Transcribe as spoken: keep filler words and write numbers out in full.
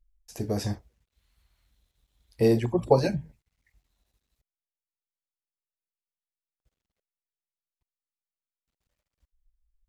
C'était passé. Et du coup, le troisième?